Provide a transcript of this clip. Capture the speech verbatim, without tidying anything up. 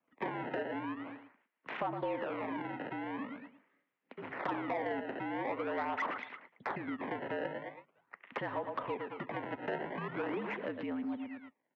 Fumble. Fumble over the last two to help cope with the relief of dealing with